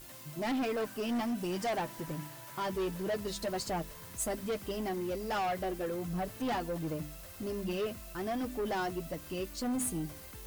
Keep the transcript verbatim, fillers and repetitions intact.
ನಾ ಹೇಳೋಕೆ ನಂಗೆ ಬೇಜಾರಾಗ್ತಿದೆ, ಆದ್ರೆ ದುರದೃಷ್ಟವಶಾತ್ ಸದ್ಯಕ್ಕೆ ನಮ್ ಎಲ್ಲ ಆರ್ಡರ್ಗಳು ಭರ್ತಿ ಆಗೋಗಿದೆ. ನಿಮ್ಗೆ ಅನನುಕೂಲ ಆಗಿದ್ದಕ್ಕೆ ಕ್ಷಮಿಸಿ.